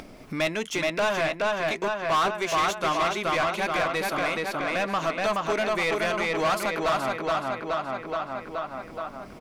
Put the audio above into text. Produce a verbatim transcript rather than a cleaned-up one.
ਮੈਨੂੰ ਚਿੰਤਾ ਹੈ ਕਿ ਉਤਪਾਦ ਵਿਸ਼ੇਸ਼ਤਾਵਾਂ ਦੀ ਵਿਆਖਿਆ ਕਰਦੇ ਸਮੇਂ ਮੈਂ ਮਹੱਤਵਪੂਰਨ ਵੇਰਵਿਆਂ ਨੂੰ ਗੁਆ ਸਕਦਾ ਹਾਂ।